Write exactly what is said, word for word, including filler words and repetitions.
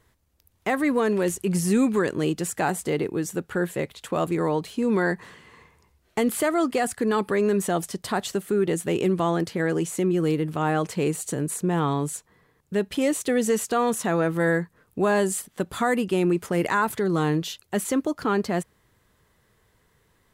Everyone was exuberantly disgusted. It was the perfect twelve-year-old humor. And several guests could not bring themselves to touch the food as they involuntarily simulated vile tastes and smells. The pièce de résistance, however, was the party game we played after lunch, a simple contest.